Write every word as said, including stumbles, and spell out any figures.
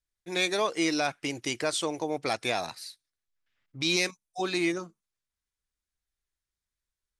negro y las pinticas son como plateadas. Bien pulido.